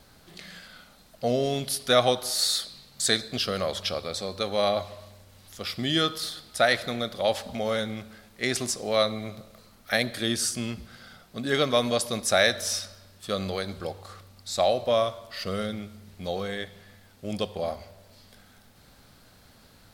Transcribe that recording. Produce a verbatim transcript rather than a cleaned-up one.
Und der hat selten schön ausgeschaut. Also der war verschmiert, Zeichnungen draufgemahlen, Eselsohren eingerissen und irgendwann war es dann Zeit für einen neuen Block. Sauber, schön, neu, wunderbar.